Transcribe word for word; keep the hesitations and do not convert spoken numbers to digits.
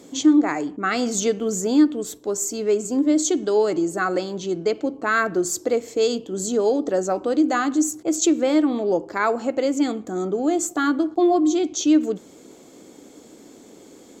em Xangai. Mais de duzentos possíveis investidores, além de deputados, prefeitos e outras autoridades, estiveram no local representando o Estado com o objetivo